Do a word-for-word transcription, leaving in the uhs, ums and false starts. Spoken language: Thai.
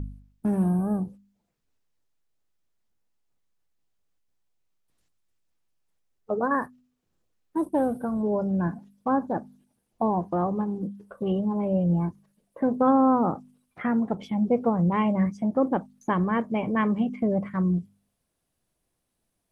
อืมแต่ว่าถ้าเธอกังวลน่ะว่าแบบออกแล้วมันเคว้งอะไรอย่างเงี้ยเธอก็ทำกับฉันไปก่อนได้นะฉันก็แบบสามารถแนะนำให้เธอทำ